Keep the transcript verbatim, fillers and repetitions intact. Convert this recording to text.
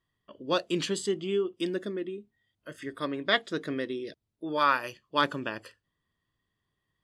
what interested you in the committee? If you're coming back to the committee, why? Why come back?